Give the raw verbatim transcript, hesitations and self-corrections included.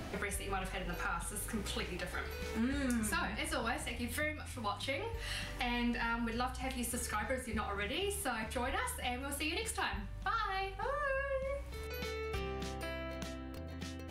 a breast that you might have had in the past is completely different. Mm. So as always, thank you very much for watching, and um, we'd love to have you subscribers if you're not already, so join us and we'll see you next time. Bye! Bye.